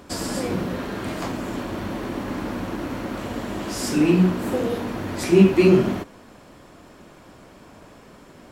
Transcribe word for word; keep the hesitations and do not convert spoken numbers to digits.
Sleep. Sleeping.